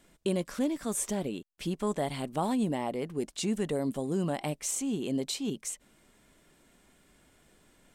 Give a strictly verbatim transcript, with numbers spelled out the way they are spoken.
In a clinical study, people that had volume added with Juvederm Voluma X C in the cheeks